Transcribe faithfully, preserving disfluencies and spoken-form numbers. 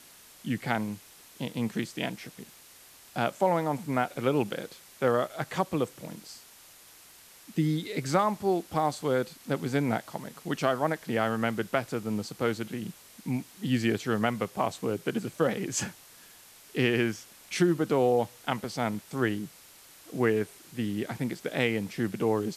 you can I- increase the entropy. Uh, following on from that a little bit, there are a couple of points. The example password that was in that comic, which ironically I remembered better than the supposedly m- easier to remember password that is a phrase, is troubadour ampersand three with the, I think it's the A in troubadour is